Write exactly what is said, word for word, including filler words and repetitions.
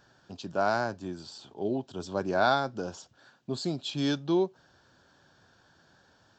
entidades outras variadas, no sentido